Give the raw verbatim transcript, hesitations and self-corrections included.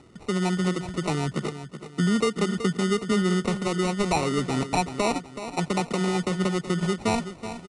Elementy zabezpieczenia. Lider producent muzyczny, dziennikarz radiowy daje jedzenie. Aktor, osoba promująca zdrowy tryb życia,